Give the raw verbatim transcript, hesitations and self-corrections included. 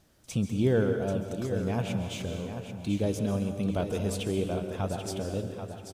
fifteenth year of the Clay National Show. Do you guys know anything about the history about how that started?